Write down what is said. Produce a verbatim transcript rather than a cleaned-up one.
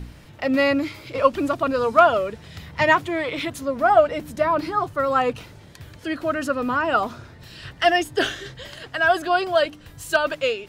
and then it opens up onto the road. And after it hits the road, it's downhill for like three quarters of a mile. And I, st and I was going like sub eight.